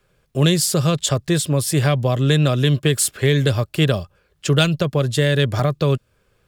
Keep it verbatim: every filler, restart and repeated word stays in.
ଉଣେଇଶ ଶହ ଛତିଶ ମସିହା ବର୍ଲିନ୍ ଅଲିମ୍ପିକ୍ସ ଫିଲ୍ଡ ହକିର ଚୂଡ଼ାନ୍ତ ପର୍ଯ୍ୟାୟରେ ଭାରତ ଓ